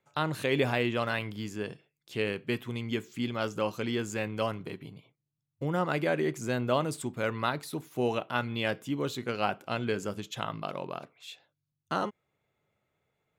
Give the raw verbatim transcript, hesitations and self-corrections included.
ان خیلی هیجان انگیزه که بتونیم یه فیلم از داخل یه زندان ببینیم. اونم اگر یک زندان سوپر مکس و فوق امنیتی باشه که قطعا لذتش چند برابر میشه. اما